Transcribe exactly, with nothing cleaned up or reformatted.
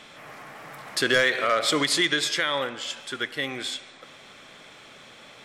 today. Uh, so we see this challenge to the king's